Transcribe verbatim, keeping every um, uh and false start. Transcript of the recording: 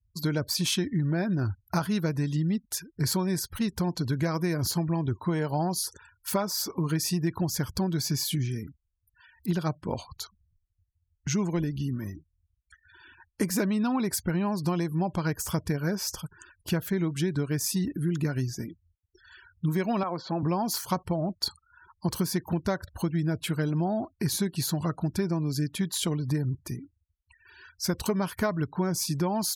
de la psyché humaine arrive à des limites et son esprit tente de garder un semblant de cohérence face au récit déconcertant de ses sujets. Il rapporte, j'ouvre les guillemets, « Examinons l'expérience d'enlèvement par extraterrestre qui a fait l'objet de récits vulgarisés. Nous verrons la ressemblance frappante entre ces contacts produits naturellement et ceux qui sont racontés dans nos études sur le D M T. Cette remarquable coïncidence